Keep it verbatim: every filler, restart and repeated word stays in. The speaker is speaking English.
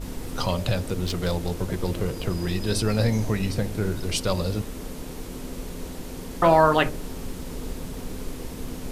content that is available for people to, to read? Is there anything where you think there, there still isn't? Or like